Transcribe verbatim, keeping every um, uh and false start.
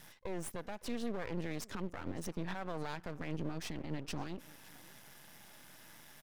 is that that's usually where injuries come from, is if you have a lack of range of motion in a joint,